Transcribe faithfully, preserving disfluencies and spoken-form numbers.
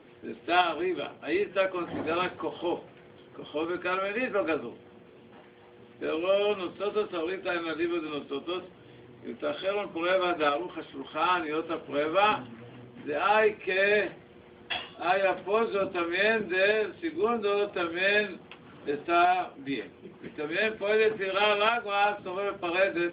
está arriba. Ahí está considerado cojo. Cojo de carmelito כזו. pero nosotros ahorita en el libro de nosotros trajeron prueba de Aruch HaShulchan y otra prueba de hay que hay apoyo también del segundo también está bien. Y también puede tirar agua sobre paredes